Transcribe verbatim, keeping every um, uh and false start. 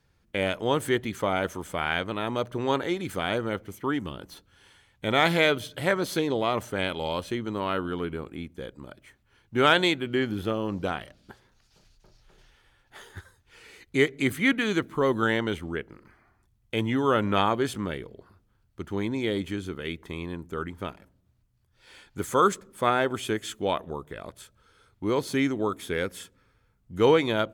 at one fifty-five for five, and I'm up to one eighty-five after three months. And I have, haven't seen a lot of fat loss, even though I really don't eat that much. Do I need to do the zone diet? If you do the program as written, and you are a novice male between the ages of eighteen and thirty-five, the first five or six squat workouts will see the work sets going up